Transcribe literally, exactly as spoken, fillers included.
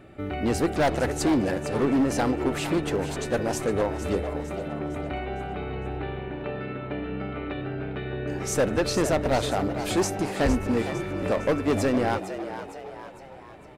Niezwykle atrakcyjne ruiny zamku w Świeciu z czternastego wieku. Serdecznie zapraszam wszystkich chętnych do odwiedzenia